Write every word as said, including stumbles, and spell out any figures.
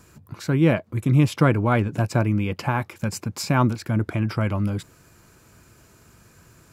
So yeah, we can hear straight away that that's adding the attack. That's the sound that's going to penetrate on those.